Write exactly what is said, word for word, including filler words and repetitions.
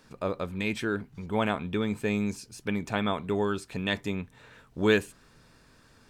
of, of nature, going out and doing things, spending time outdoors, connecting with